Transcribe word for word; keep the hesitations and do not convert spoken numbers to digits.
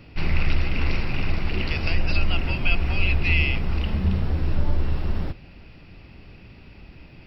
Και θα ήθελα να πω με απόλυτη